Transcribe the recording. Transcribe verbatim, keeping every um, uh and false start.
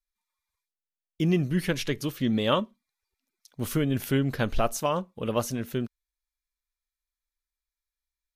in den Büchern steckt so viel mehr, wofür in den Filmen kein Platz war oder was in den Filmen